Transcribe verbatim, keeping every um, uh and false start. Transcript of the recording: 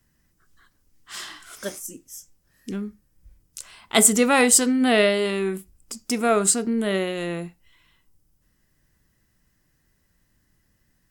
Præcis. Ja. Altså det var jo sådan, øh, det var jo sådan, øh,